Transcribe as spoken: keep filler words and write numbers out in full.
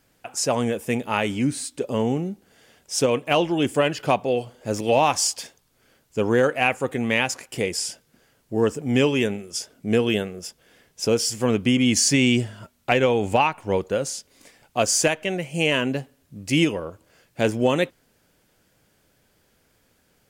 selling that thing I used to own. So an elderly French couple has lost the rare African mask case worth millions, millions. So this is from the B B C. Ido Vock wrote this. A second-hand dealer has won a